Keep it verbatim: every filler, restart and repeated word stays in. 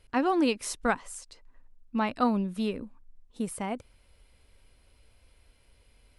"I've only expressed my own view," he said.